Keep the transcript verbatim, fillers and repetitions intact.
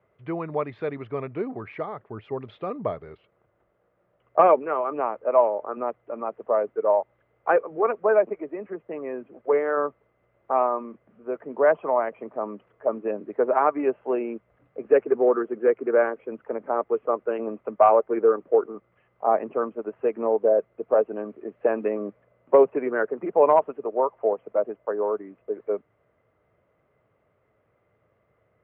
doing what he said he was going to do. We're shocked. We're sort of stunned by this. Oh, no, I'm not at all. I'm not I'm not surprised at all. I, what, what I think is interesting is where um, the congressional action comes comes in, because obviously executive orders, executive actions can accomplish something, and symbolically they're important uh, in terms of the signal that the president is sending both to the American people and also to the workforce about his priorities. The, the